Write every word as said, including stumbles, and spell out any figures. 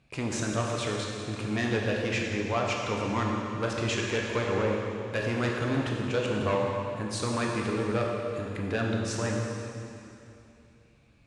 King sent officers, and commanded that he should be watched till the morning, lest he should get quite away, that he might come into the judgment hall, and so might be delivered up, and condemned and slain.